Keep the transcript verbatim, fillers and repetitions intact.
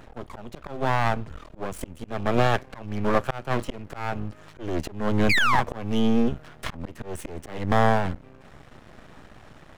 กฎของจักรวาลว่าสิ่งที่นำมาแลกต้องมีมูลค่าเท่าเทียมกันหรือจำนวนเงินต้องมากกว่านี้ทำให้เธอเสียใจมาก